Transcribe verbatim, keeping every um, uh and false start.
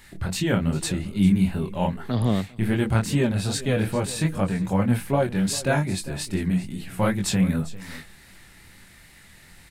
partier nået til enighed om. Aha. Ifølge partierne så sker det for at sikre den grønne fløj den stærkeste stemme i Folketinget.